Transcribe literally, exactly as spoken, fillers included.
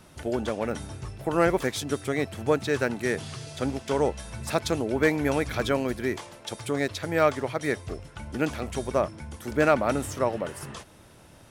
보건장관은 코로나십구 백신 접종의 두 번째 단계 전국적으로 사천오백 명의 가정의들이 접종에 참여하기로 합의했고 이는 당초보다 두 배나 많은 수라고 말했습니다.